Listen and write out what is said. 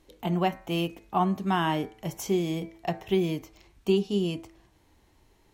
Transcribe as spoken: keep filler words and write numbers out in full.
enwedig ond mae y tŷ y pryd di hyd